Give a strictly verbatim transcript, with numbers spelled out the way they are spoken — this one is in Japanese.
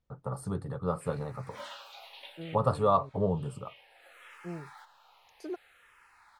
だったら全て略奪罪じゃないかと、うん、私は思うんですが。うん。つま